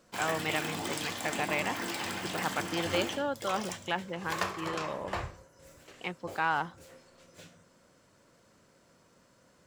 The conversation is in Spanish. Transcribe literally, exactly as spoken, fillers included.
hago meramente nuestra carrera. Y pues a partir de eso, todas las clases han sido enfocadas